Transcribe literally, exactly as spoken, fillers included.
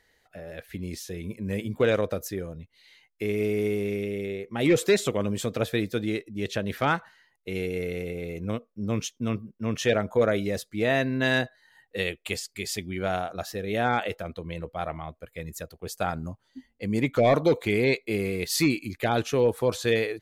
eh, finisse in, in quelle rotazioni. E... ma io stesso quando mi sono trasferito die- dieci anni fa e non, non, non, non c'era ancora E S P N eh, che, che seguiva la Serie A e tantomeno Paramount perché è iniziato quest'anno, e mi ricordo che eh, sì, il calcio forse